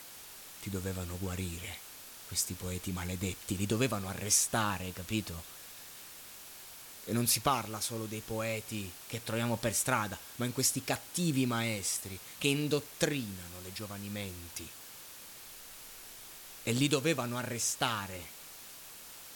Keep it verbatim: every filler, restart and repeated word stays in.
Ti dovevano guarire, questi poeti maledetti, li dovevano arrestare, capito? E non si parla solo dei poeti che troviamo per strada, ma in questi cattivi maestri che indottrinano le giovani menti. E li dovevano arrestare.